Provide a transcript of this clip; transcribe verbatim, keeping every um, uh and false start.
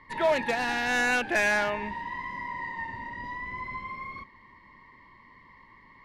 It's going downtown.